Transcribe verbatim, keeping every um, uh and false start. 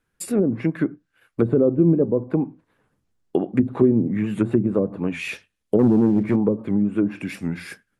İstemiyorum çünkü mesela dün bile baktım, o Bitcoin yüzde sekiz artmış. Ondan önceki gün baktım yüzde üç düşmüş.